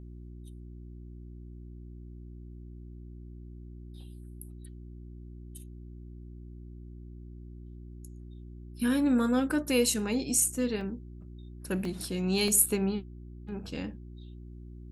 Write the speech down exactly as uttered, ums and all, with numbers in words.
Yani Manavgat'ta yaşamayı isterim. Tabii ki. Niye istemeyeyim ki?